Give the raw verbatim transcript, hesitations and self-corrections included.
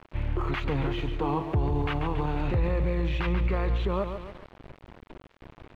Гроші тополове, тебе жінка чо.